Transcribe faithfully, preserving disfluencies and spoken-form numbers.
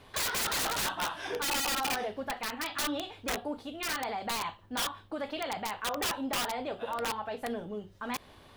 เออเดี๋ยวกูจัดการให้เอางี้เดี๋ยวกูคิดงานหลายๆแบบเนาะกูจะคิดหลายๆแบบเอาดออินดอร์อะไรแล้วเดี๋ยวกูเอาลองเอาไปเสนอมึงเอาไหม